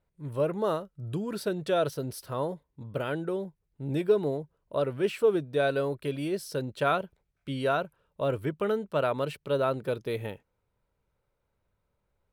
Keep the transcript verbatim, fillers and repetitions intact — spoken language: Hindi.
वर्मा दूरसंचार संस्थाओं, ब्रांडों, निगमों और विश्वविद्यालयों के लिए संचार, पीआर और विपणन परामर्श प्रदान करते हैं।